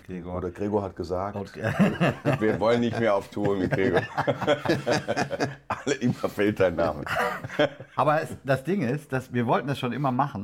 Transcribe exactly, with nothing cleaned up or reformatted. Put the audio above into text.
Gregor. Oder Gregor hat gesagt, okay. Wir wollen nicht mehr auf Tour mit Gregor. Alle immer fällt dein Name. Aber es, das Ding ist, dass wir wollten das schon immer machen.